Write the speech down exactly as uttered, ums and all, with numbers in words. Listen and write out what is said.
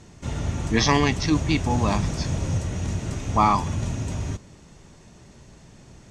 There's only two people left. Wow.